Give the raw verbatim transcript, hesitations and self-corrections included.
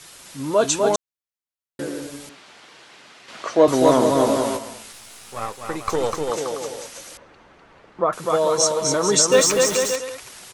Much, Much more Club Alone. Wow, pretty cool. Rock Balls, Memory Stick.